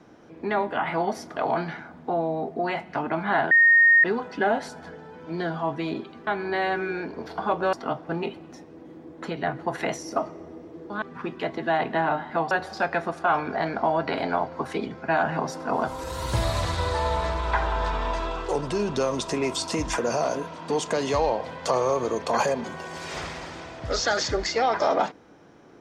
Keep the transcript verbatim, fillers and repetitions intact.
några hårstrån och, och ett av de här rotlöst. Nu har vi, han um, har börjat på nytt till en professor. Och han har skickat iväg det här hårstrået för att försöka få fram en A D N A-profil på det här hårstrået. Om du döms till livstid för det här, då ska jag ta över och ta hem. Och sen slogs jag av att